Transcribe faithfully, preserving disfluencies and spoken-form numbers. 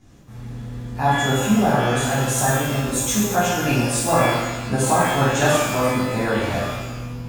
After a few hours, I decided it was too frustrating and slow. The software just wasn't there yet.